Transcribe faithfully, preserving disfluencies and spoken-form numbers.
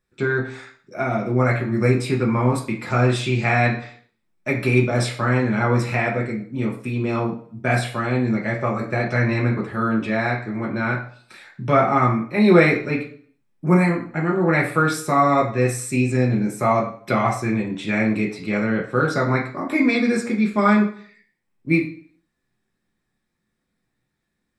uh, the one I could relate to the most because she had a gay best friend, and I always had like a you know female best friend, and like I felt like that dynamic with her and Jack and whatnot. But um, anyway, like when I I remember when I first saw this season and I saw Dawson and Jen get together at first, I'm like, okay, maybe this could be fun. We